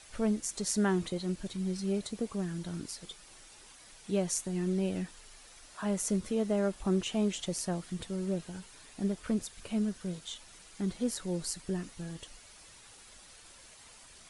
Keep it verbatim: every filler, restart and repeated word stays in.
Prince dismounted and, putting his ear to the ground, answered, "Yes, they are near." Hyacinthia thereupon changed herself into a river, and the prince became a bridge, and his horse a blackbird.